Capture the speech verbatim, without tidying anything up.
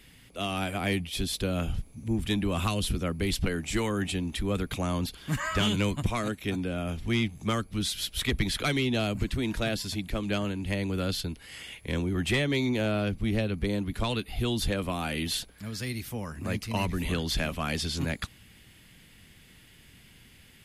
Uh, I just uh, moved into a house with our bass player George and two other clowns down in Oak Park, and uh, we Mark was skipping. I mean, uh, between classes, he'd come down and hang with us, and and we were jamming. Uh, we had a band. We called it Hills Have Eyes. That was eighty-four, like Auburn Hills Have Eyes, isn't that?